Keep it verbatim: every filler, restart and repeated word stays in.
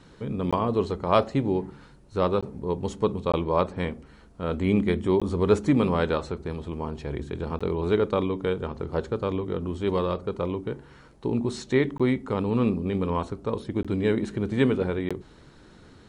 नमाज और ज़कात ही वो ज़्यादा मुस्बत मुतालबात हैं दीन के जो ज़बरदस्ती मनवाए जा सकते हैं मुसलमान शहरी से। जहाँ तक रोज़े का ताल्लुक है, जहाँ तक हज का ताल्लुक है और दूसरी इबादत का ताल्लुक है, तो उनको स्टेट कोई कानूनन नहीं बनवा सकता। उसकी कोई दुनियावी इसके नतीजे में ज़ाहिर है ये